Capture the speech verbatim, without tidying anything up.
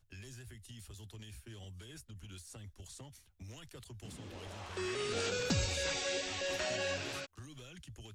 Les effectifs sont en effet en baisse de plus de cinq pour cent, moins quatre pour cent par exemple. Global qui pourrait